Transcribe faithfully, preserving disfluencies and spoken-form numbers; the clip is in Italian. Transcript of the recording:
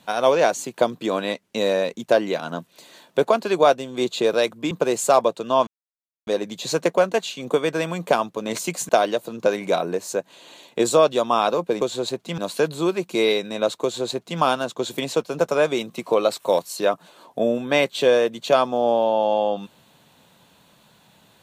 a laurearsi campione eh, italiana. Per quanto riguarda invece il rugby, sempre sabato nove alle diciassette e quarantacinque vedremo in campo nel Six Italia affrontare il Galles. Esordio amaro per il scorso settimana i nostri azzurri, che nella scorsa settimana scorso finissero trentatré a venti con la Scozia, un match diciamo